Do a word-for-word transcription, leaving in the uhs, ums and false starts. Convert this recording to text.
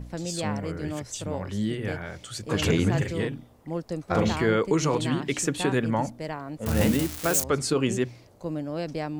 familiare sont euh, du effectivement nostro liés sud à tous ces e un achats Ok. immatériels. messaggio molto Donc euh, importante di aujourd'hui, rinascita e di exceptionnellement, on speranza Ouais. n'est pas che sponsorisé ospiti come noi abbiamo